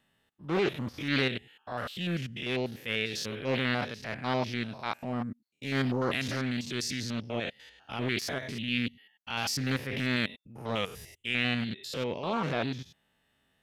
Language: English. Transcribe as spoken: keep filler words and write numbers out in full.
really completed our huge build phase, so building out the technology and the platform, and we're entering into a season of what uh, we expect to be uh, significant growth. And so a lot of that is